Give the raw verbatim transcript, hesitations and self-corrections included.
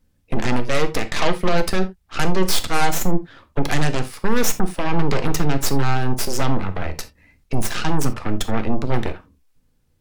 In eine Welt der Kaufleute, Handelsstraßen und einer der frühesten Formen der internationalen Zusammenarbeit, ins Hansekontor in Brügge.